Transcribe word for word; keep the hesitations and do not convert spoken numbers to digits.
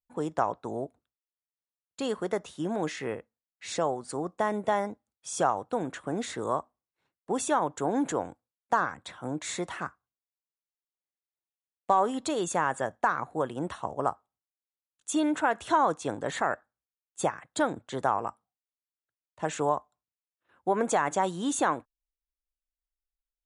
回导读。这回的题目是手足眈眈，小动唇舌，不孝种种，大成吃踏。宝玉这下子大祸临头了，金钏跳井的事儿贾政知道了。他说，我们贾家一向